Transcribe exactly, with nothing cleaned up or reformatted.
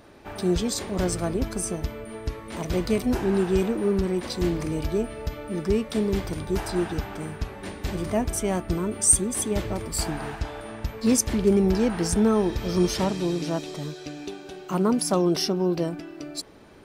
Кенжеш Оразғали кызы ардагердин өнегелі өмірі кейінгілерге үлгі екенін тілге тиек етті. Редакция атынан сый-сияпат ұсынды. Ес білгенімде біздің ауыл жұмшар болып жатты. Анам сауыншы болды.